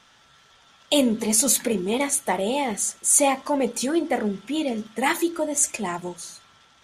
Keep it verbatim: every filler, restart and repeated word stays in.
Entre sus primeras tareas se acometió interrumpir el tráfico de esclavos.